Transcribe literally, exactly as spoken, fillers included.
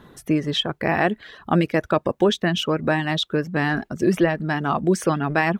tíz is akár, amiket kap a postán sorbaállás közben, az üzletben, a buszon, a bárhol,